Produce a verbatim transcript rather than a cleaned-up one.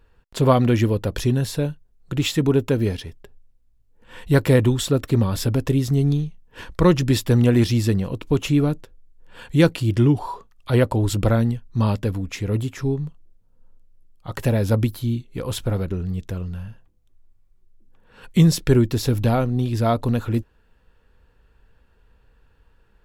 co vám do života přinese, když si budete věřit. Jaké důsledky má sebetrýznění, proč byste měli řízeně odpočívat, jaký dluh a jakou zbraň máte vůči rodičům a které zabití je ospravedlnitelné. Inspirujte se v dávných zákonech lid.